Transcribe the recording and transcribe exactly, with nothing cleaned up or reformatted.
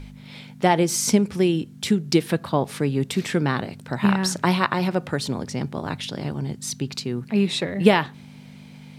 that is simply too difficult for you, too traumatic, perhaps. Yeah. I, ha- I have a personal example, actually, I want to speak to. Are you sure? Yeah.